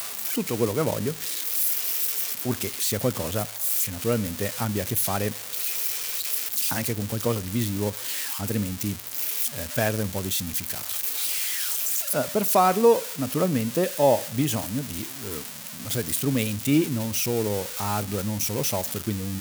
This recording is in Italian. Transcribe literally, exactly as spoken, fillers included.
tutto quello che voglio, purché sia qualcosa che naturalmente abbia a che fare anche con qualcosa di visivo, altrimenti eh, perde un po' di significato. Eh, per farlo naturalmente ho bisogno di eh, una serie di strumenti, non solo hardware, non solo software, quindi un